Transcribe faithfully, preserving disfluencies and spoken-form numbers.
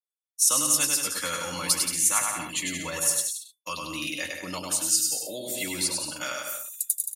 Sunsets occur almost exactly due west of the equinoxes for all viewers on Earth.